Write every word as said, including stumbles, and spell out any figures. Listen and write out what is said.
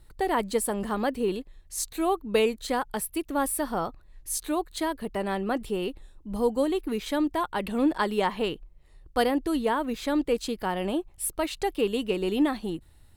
संयुक्त राज्यसंघामधील स्ट्रोक बेल्टच्या अस्तित्वासह, स्ट्रोकच्या घटनांमध्ये भौगोलिक विषमता आढळून आली आहे, परंतु या विषमतेची कारणे स्पष्ट केली गेलेली नाहीत.